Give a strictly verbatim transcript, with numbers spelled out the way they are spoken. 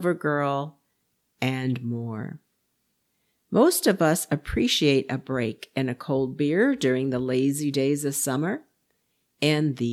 CoverGirl, and more. Most of us appreciate a break and a cold beer during the lazy days of summer, and the